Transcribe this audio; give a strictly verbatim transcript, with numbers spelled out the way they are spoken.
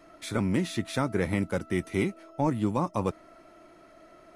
श्रम में शिक्षा ग्रहण करते थे और युवा अवस्था